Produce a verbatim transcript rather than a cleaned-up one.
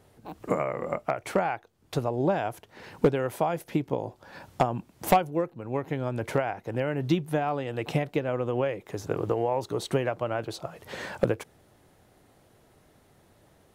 uh, a track to the left where there are five people, um, five workmen working on the track, and they're in a deep valley and they can't get out of the way because the, the walls go straight up on either side of the track.